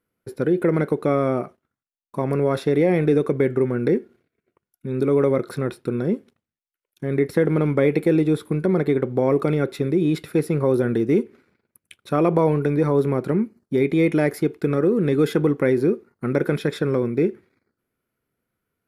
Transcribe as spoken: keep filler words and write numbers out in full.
చేస్తారు. ఇక్కడ మనకు ఒక కామన్ వాష్ ఏరియా అండ్ ఇది ఒక బెడ్రూమ్ అండి. ఇందులో కూడా వర్క్స్ నడుస్తున్నాయి. అండ్ ఇటు సైడ్ మనం బయటికి వెళ్ళి చూసుకుంటే మనకి ఇక్కడ బాల్కనీ వచ్చింది. ఈస్ట్ ఫేసింగ్ హౌస్ అండి ఇది. చాలా బాగుంటుంది హౌస్ మాత్రం. ఎయిటీ ఎయిట్ ల్యాక్స్ చెప్తున్నారు, నెగోషియబుల్ ప్రైస్, అండర్ కన్స్ట్రక్షన్లో ఉంది.